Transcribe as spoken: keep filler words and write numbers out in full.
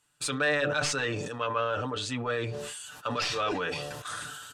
So, man, I say in my mind, how much does he weigh? How much do I weigh?